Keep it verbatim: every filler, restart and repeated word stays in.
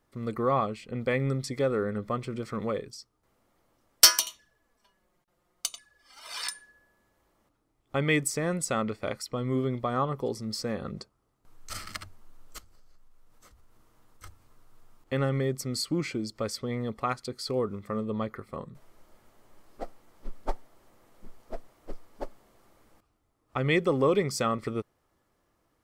from the garage and bang them together in a bunch of different ways. I made sand sound effects by moving Bionicles in sand. And I made some swooshes by swinging a plastic sword in front of the microphone. I made the loading sound for the